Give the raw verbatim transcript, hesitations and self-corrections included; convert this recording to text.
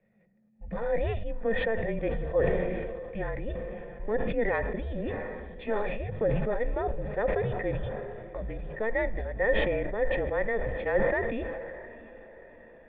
ભારે હિમવર્ષા થઈ રહી હોય ત્યારે મધ્યરાત્રિએ જાહેર પરિવહનમાં મુસાફરી કરી અમેરિકાના નાના શહેરમાં જવાના વિચાર સાથે